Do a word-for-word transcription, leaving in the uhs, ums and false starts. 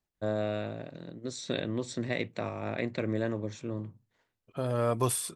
آه، نص النص نهائي بتاع انتر ميلان وبرشلونة. آه بص،